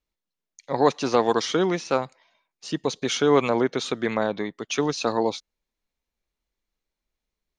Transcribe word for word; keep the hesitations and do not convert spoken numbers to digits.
Гості заворушилися, всі поспішили налити собі меду, і почулися голоси: